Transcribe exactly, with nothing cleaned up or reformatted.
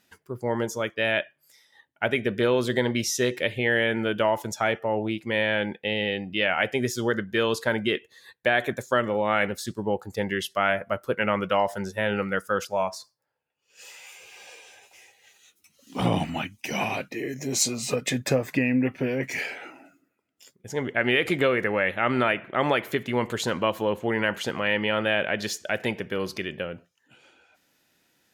performance like that. I think the Bills are going to be sick of hearing the Dolphins hype all week, man. And yeah, I think this is where the Bills kind of get back at the front of the line of Super Bowl contenders by by putting it on the Dolphins and handing them their first loss. Oh my God, dude. This is such a tough game to pick. It's going to be, I mean, it could go either way. I'm like, I'm like fifty-one percent Buffalo, forty-nine percent Miami on that. I just, I think the Bills get it done.